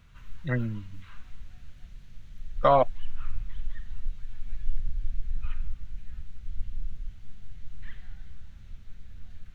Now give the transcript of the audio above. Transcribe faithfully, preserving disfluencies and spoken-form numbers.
อืมก็